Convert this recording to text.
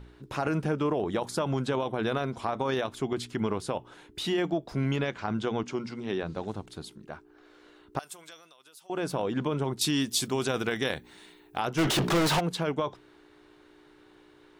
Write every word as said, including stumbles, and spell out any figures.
바른 태도로 역사 문제와 관련한 과거의 약속을 지킴으로써 피해국 국민의 감정을 존중해야 한다고 덧붙였습니다. 반 총장은 어제 서울에서 일본 정치 지도자들에게 아주 깊은 성찰과